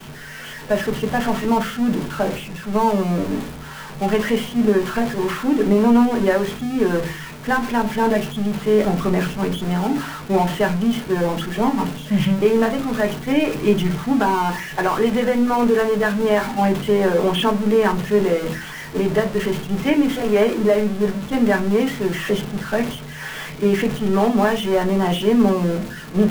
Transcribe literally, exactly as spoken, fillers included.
parce que c'est pas forcément food ou truck. Souvent on, on rétrécit le truck au food, mais non, non, il y a aussi euh, plein, plein, plein d'activités en commerçant itinérant ou en service euh, en tout genre. Mm-hmm. Et il m'avait contacté et du coup, ben, alors les événements de l'année dernière ont été, euh, ont chamboulé un peu les, les dates de festivités, mais ça y est, il a eu le week-end dernier ce Festi Truck. Et effectivement, moi j'ai aménagé mon, mon